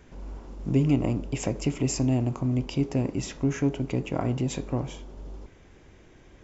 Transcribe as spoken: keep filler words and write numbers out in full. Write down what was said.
being an effective listener and A communicator is crucial to get your ideas across